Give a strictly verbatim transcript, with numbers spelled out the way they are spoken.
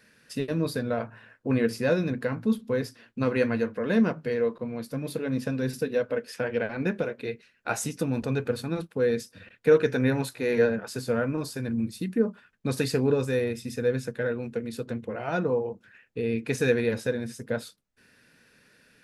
hacíamos en la universidad, en el campus, pues no habría mayor problema, pero como estamos organizando esto ya para que sea grande, para que asista un montón de personas, pues creo que tendríamos que eh, asesorarnos en el municipio. No estoy seguro de si se debe sacar algún permiso temporal o eh, qué se debería hacer en este caso.